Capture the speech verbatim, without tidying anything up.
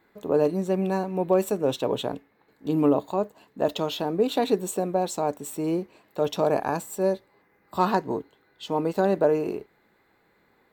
و در این زمینه مباحثه داشته باشند. این ملاقات در چهارشنبه ششم دسامبر ساعت سه تا چهار عصر خواهد بود. شما میتوانید برای